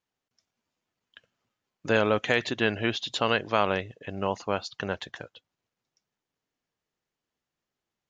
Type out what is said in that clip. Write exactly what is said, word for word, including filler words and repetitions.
They are located in Housatonic Valley in northwest Connecticut.